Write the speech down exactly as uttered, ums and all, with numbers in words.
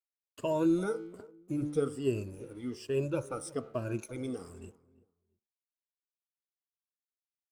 Ton interviene, riuscendo a far scappare i criminali.